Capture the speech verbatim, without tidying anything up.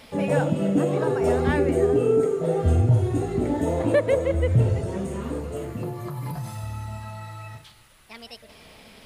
那个，那个买了二位了。